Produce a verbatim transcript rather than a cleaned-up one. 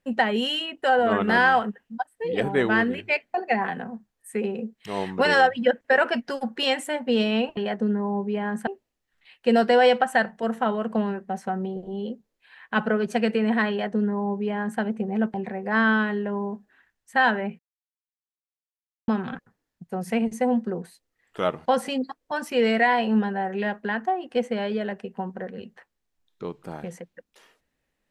pintadito, No, no, no. adornado. No, Y es de señor, van hule. directo al grano. Sí. No, Bueno, hombre. David, yo espero que tú pienses bien y a tu novia, ¿sabes? Que no te vaya a pasar, por favor, como me pasó a mí. Aprovecha que tienes ahí a tu novia, ¿sabes? Tienes lo, el regalo, ¿sabes? Mamá. Entonces, ese es un plus. Claro, O si no, considera en mandarle la plata y que sea ella la que compre el, qué total. sé yo.